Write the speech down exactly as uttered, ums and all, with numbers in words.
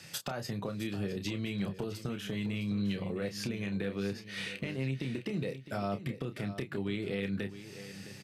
starts and continues with your gymming, your personal training, your wrestling endeavors, and anything. The thing that uh, people can take away and that